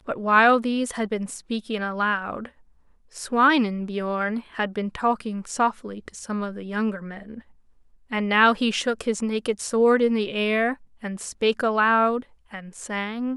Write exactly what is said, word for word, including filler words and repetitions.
But while these had been speaking aloud, Swinenbjorn had been talking softly to some of the younger men. And now he shook his naked sword in the air, and spake aloud, and sang.